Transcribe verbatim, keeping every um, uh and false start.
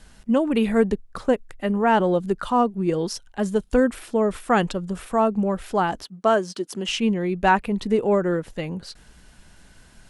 Nobody heard the click and rattle of the cogwheels as the third-floor front of the Frogmore Flats buzzed its machinery back into the order of things.